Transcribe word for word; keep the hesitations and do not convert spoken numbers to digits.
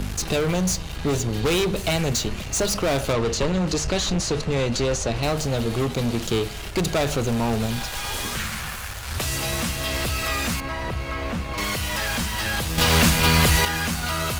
experiments with wave energy. Subscribe for our channel. Discussions of new ideas are held in our group in V K. Goodbye for the moment.